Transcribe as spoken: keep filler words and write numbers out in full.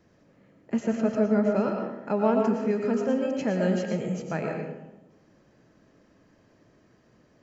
As a photographer, I want to feel constantly challenged and inspired.